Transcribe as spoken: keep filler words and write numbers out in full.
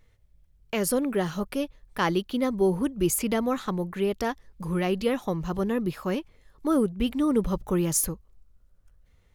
এজন গ্ৰাহকে কালি কিনা বহুত বেছি দামৰ সামগ্ৰী এটা ঘূৰাই দিয়াৰ সম্ভাৱনাৰ বিষয়ে মই উদ্বিগ্ন অনুভৱ কৰি আছোঁ।